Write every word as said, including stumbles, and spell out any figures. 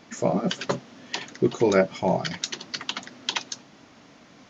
five. We'll call that high.